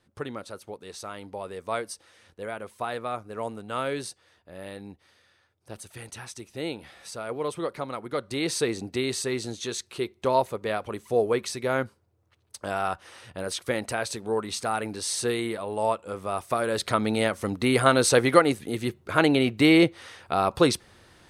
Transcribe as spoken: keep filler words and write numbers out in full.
Pretty much that's what they're saying by their votes. They're out of favour, they're on the nose, and that's a fantastic thing. So what else we got coming up? We've got deer season. Deer season's just kicked off about probably four weeks ago. Uh, and it's fantastic. We're already starting to see a lot of uh, photos coming out from deer hunters. So if you've got any, if you're hunting any deer, uh, please